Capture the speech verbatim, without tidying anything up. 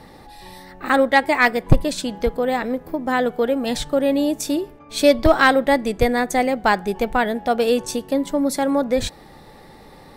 আলুটাকে আগে থেকে সিদ্ধ করে আমি খুব ভালো করে ম্যাশ করে নিয়েছি। সেদ্ধ আলুটা দিতে না চাইলে বাদ দিতে পারেন, তবে এই চিকেন সমুচার মধ্যে